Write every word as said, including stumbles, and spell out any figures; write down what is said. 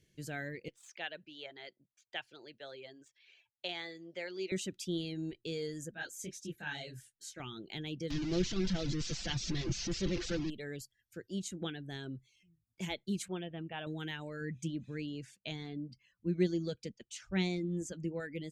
These are, it's got a B in it. It's definitely billions. And their leadership team is about sixty-five strong. And I did an emotional intelligence assessment specific for leaders for each one of them. Had each one of them got a one hour debrief, and we really looked at the trends of the organization